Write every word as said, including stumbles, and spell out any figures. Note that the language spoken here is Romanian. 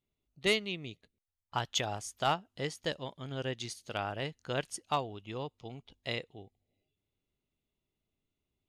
De nimic. Aceasta este o înregistrare cărți audio punct e u.